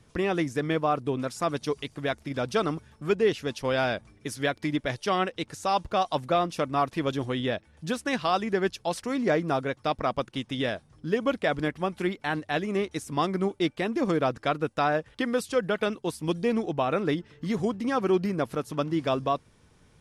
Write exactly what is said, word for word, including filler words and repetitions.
ਕੱਪੜਿਆਂ ਲਈ ਜ਼ਿੰਮੇਵਾਰ ਦੋ ਨਰਸਾਂ ਵਿੱਚੋਂ ਇੱਕ ਵਿਅਕਤੀ ਦਾ ਜਨਮ ਵਿਦੇਸ਼ ਵਿੱਚ ਹੋਇਆ ਹੈ। ਇਸ ਵਿਅਕਤੀ ਦੀ ਪਹਿਚਾਣ ਇੱਕ ਸਾਬਕਾ ਅਫਗਾਨ ਸ਼ਰਨਾਰਥੀ ਵਜੋਂ ਹੋਈ ਹੈ, ਜਿਸ ਨੇ ਹਾਲ ਹੀ ਦੇ ਵਿੱਚ ਆਸਟ੍ਰੇਲੀਆਈ ਨਾਗਰਿਕਤਾ ਪ੍ਰਾਪਤ ਕੀਤੀ ਹੈ। ਲੇਬਰ ਕੈਬਨਿਟ ਮੰਤਰੀ ਐਨ ਐਲੀ ਨੇ ਇਸ ਮੰਗ ਨੂੰ ਇਹ ਕਹਿੰਦੇ ਹੋਏ ਰੱਦ ਕਰ ਦਿੱਤਾ ਹੈ ਕਿ ਮਿਸਟਰ ਡਟਨ ਉਸ ਮੁੱਦੇ ਨੂੰ ਉਭਾਰਨ ਲਈ ਯਹੂਦੀਆਂ ਵਿਰੋਧੀ ਨਫ਼ਰਤ ਸੰਬੰਧੀ ਗੱਲਬਾਤ